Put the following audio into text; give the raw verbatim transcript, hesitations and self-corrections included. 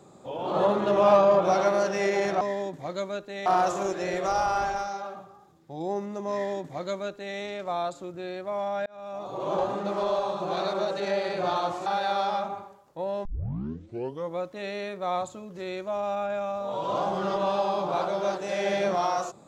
ओम नमो भगवते भगवते वासुदेवाय। ओम नमो भगवते वासुदेवाय। ओम नमो भगवते वासुदेवाय। ओम भगवते वासुदेवाय। ओम नमो भगवते वासुदेवाय।